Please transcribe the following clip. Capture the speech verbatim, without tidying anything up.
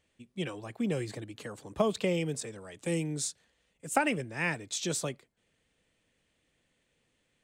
you know, like we know he's going to be careful in post game and say the right things. It's not even that. It's just like